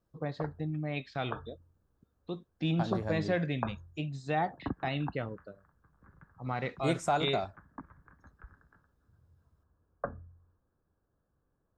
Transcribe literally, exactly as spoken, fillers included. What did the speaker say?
पैंसठ दिन में एक साल हो गया, तो तीन हाँ सौ जी, हाँ जी। पैंसठ दिन नहीं, एग्जैक्ट टाइम क्या होता है हमारे एक अर्थ साल के? का।